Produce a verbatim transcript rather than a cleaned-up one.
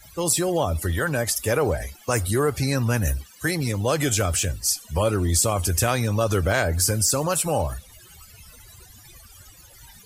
Those you'll want for your next getaway, like European linen, premium luggage options, buttery soft Italian leather bags, and so much more.